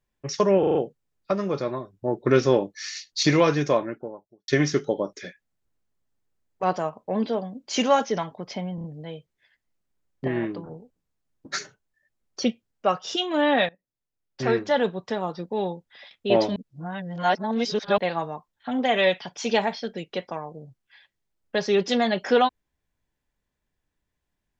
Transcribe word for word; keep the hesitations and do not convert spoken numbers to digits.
서로 하는 거잖아. 어, 그래서 지루하지도 않을 것 같고 재밌을 것 같아. 맞아. 엄청 지루하진 않고 재밌는데, 내가 음, 또, 집, 막 힘을 음, 절제를 못 해가지고, 이게 어, 정말 나중에 내가 막 상대를 다치게 할 수도 있겠더라고. 그래서 요즘에는 그런